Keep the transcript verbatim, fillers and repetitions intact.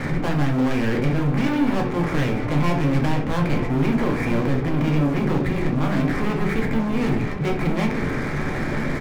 by my lawyer is a really helpful phrase to have in your back pocket. Legal Shield has been giving legal peace of mind for over fifteen years. It connects